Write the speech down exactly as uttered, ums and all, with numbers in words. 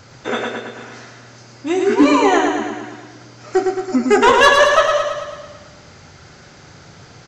Vem,